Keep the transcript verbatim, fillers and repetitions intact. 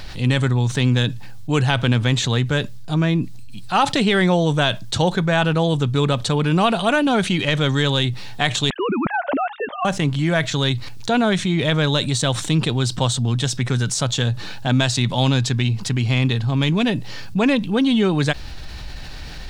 inevitable thing that would happen eventually. But, I mean, after hearing all of that talk about it, all of the build-up to it, and I, I don't know if you ever really actually... I think you actually don't know if you ever let yourself think it was possible, just because it's such a, a massive honour to be to be handed. I mean, when it when it when you knew it was